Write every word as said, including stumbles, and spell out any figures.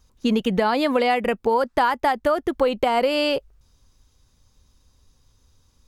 இன்னைக்கு தாயம் விளையாடுறப்போ தாத்தா தோத்து போயிட்டாரே.